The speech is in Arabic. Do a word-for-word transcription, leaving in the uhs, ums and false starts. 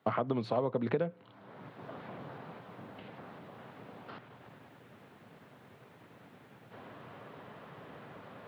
مع حد من صحابك قبل كده؟